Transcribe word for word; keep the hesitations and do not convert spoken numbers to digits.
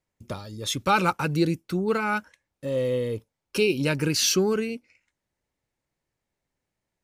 Italia. Si parla addirittura eh, che gli aggressori